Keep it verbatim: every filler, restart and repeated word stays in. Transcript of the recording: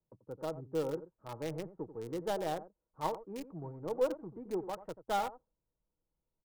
सप्तका भितर हांवें हें सोंपयलें जाल्यार हांव एक म्हयनोभर सुटी घेवपाक शकता.